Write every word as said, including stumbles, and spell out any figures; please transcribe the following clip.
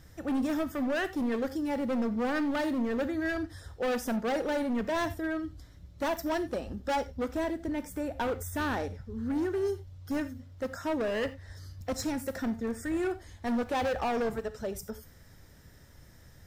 When you get home from work and you're looking at it in the warm light in your living room or some bright light in your bathroom, that's one thing. But look at it the next day outside. Really give the color a chance to come through for you and look at it all over the place before.